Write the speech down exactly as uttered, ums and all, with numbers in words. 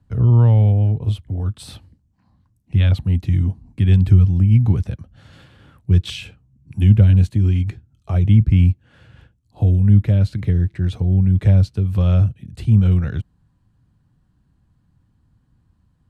Earl Sports, he asked me to get into a league with him, which new Dynasty League, I D P, whole new cast of characters, whole new cast of uh, team owners.